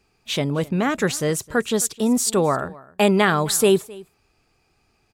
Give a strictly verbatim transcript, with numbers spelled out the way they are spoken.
with mattresses purchased in-store. And now save